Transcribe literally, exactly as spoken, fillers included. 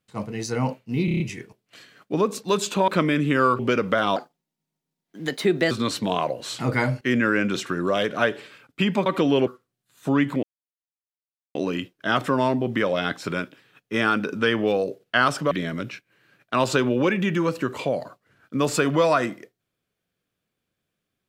companies that don't need you. Well, let's let's talk come in here a bit about the two business, business models okay. in your industry, right? I people talk a little frequently after an automobile accident, and they will ask about damage, and I'll say, well, what did you do with your car? And they'll say, well, I